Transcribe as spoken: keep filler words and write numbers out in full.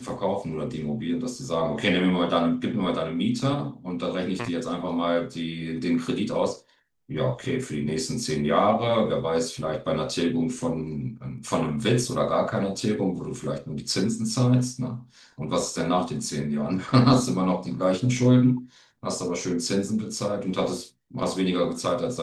verkaufen oder die Immobilien, dass sie sagen, okay, nimm mir mal deine, gib mir mal deine Miete und dann rechne ich dir jetzt einfach mal die, den Kredit aus. Ja, okay, für die nächsten zehn Jahre, wer weiß, vielleicht bei einer Tilgung von, von einem Witz oder gar keiner Tilgung, wo du vielleicht nur die Zinsen zahlst. Ne? Und was ist denn nach den zehn Jahren? Dann hast du immer noch die gleichen Schulden, hast aber schön Zinsen bezahlt und hattest, hast weniger gezahlt als